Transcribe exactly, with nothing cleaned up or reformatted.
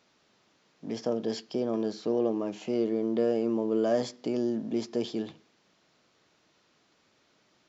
Despite the skin on the sole of my feet rendering immobilized, still blister healed.